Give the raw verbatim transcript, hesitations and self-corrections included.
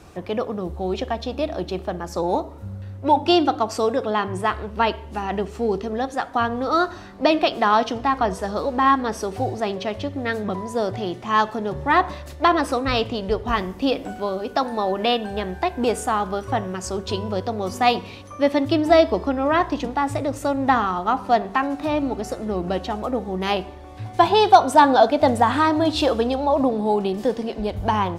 được cái độ nổi khối cho các chi tiết ở trên phần mã số. Bộ kim và cọc số được làm dạng vạch và được phủ thêm lớp dạ quang nữa. Bên cạnh đó chúng ta còn sở hữu ba mã số phụ dành cho chức năng bấm giờ thể thao chronograph. Ba mã số này thì được hoàn thiện với tông màu đen nhằm tách biệt so với phần mã số chính với tông màu xanh. Về phần kim dây của chronograph thì chúng ta sẽ được sơn đỏ, góp phần tăng thêm một cái sự nổi bật trong mẫu đồng hồ này. Và hy vọng rằng ở cái tầm giá hai mươi triệu với những mẫu đồng hồ đến từ thương hiệu Nhật Bản